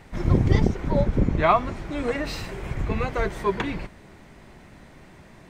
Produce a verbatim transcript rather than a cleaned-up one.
Er zit nog plastic op. Ja, omdat het nieuw is. Het komt net uit de fabriek.